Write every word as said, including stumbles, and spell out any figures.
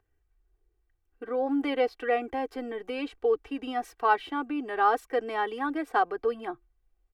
रोम दे रैस्टोरैंटै च निर्देश पोथी दियां सफारशां बी नरास करने आह्लियां गै साबत होइयां।